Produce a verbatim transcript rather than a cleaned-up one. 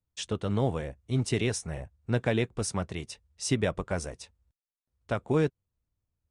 Что-то новое, интересное, на коллег посмотреть, себя показать. Такое